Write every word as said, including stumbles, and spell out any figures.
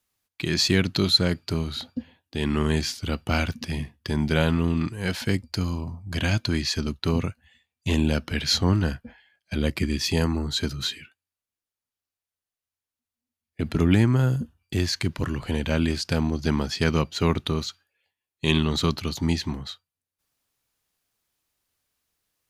que ciertos actos de nuestra parte tendrán un efecto grato y seductor en la persona a la que deseamos seducir. El problema es que por lo general estamos demasiado absortos en nosotros mismos.